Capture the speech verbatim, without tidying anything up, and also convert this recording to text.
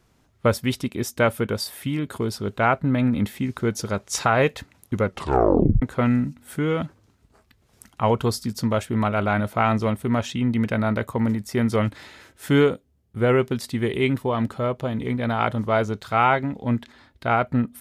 was wichtig ist dafür, dass viel größere Datenmengen in viel kürzerer Zeit übertragen können für Autos, die zum Beispiel mal alleine fahren sollen, für Maschinen, die miteinander kommunizieren sollen, für Variables, die wir irgendwo am Körper in irgendeiner Art und Weise tragen und Daten